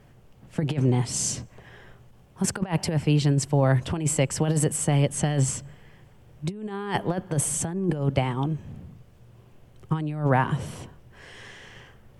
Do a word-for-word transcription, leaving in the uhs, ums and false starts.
forgiveness. Let's go back to Ephesians four twenty-six. What does it say? It says, do not let the sun go down on your wrath.